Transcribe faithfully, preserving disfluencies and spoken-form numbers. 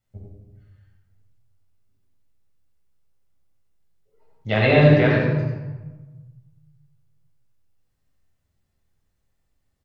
يعني ايه اهلك عيلتك؟